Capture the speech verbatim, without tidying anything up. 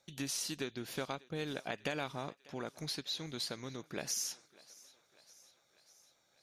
Il décide de faire appel à Dallara pour la conception de sa monoplace.